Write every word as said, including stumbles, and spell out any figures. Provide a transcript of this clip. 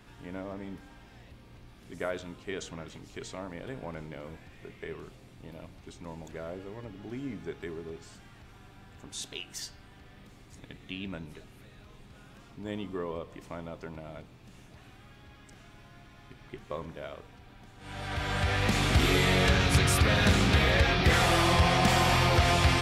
You know, I mean, the guys in KISS, when I was in KISS Army, I didn't want to know that they were, you know, just normal guys. I wanted to believe that they were those from space, a demon. And then you grow up, you find out they're not. You get bummed out.